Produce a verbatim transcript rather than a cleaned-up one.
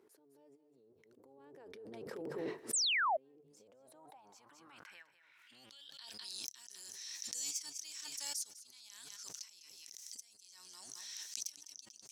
गाग्लोबनायखौ जिद'जौ दाइनजिब्रै मायथाइयाव मुगल आर्मि आरो दै सानथ्रि हानजा सौफैनाया होबथायो, जायनि जाउनाव बिथाङा गिदिं